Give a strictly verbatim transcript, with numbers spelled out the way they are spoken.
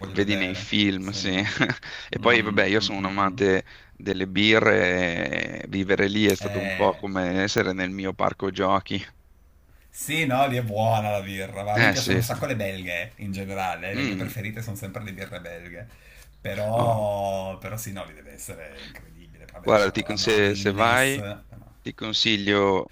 Voglio vedi nei bene, film, sì. sì. E poi, vabbè, Mm, io sono mm, un mm, mm. amante delle birre, e vivere lì è stato un po' Eh, come essere nel mio parco giochi. sì, no, lì è buona la birra, ma a me Eh piacciono sì, un sì. sacco le belghe in generale, le mie Mm, preferite sono sempre le birre belghe, no. però, però sì, no, lì deve essere incredibile, poi vabbè, Guarda, ti con- hanno se, se Guinness, vai, no. ti consiglio